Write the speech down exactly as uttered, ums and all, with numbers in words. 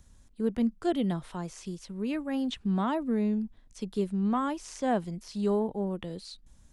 You had been good enough, I see, to rearrange my room to give my servants your orders.